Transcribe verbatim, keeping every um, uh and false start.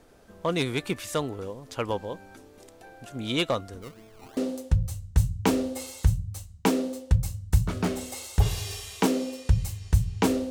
아니 왜 이렇게 비싼 거야? 잘 봐봐. 좀 이해가 안 되나?